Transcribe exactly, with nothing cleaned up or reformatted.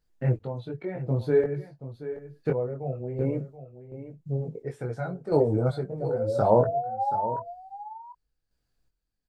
Entonces, ¿qué? Entonces, entonces se vuelve como muy, como muy, muy estresante o yo no sé, como cansador.